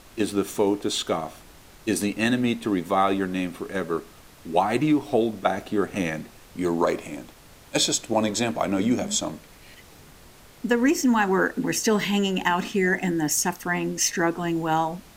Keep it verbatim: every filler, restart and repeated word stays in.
is the foe to scoff, is the enemy to revile your name forever. Why do you hold back your hand, your right hand? That's just one example. I know you have some. The reason why we're we're still hanging out here in the suffering, struggling, well,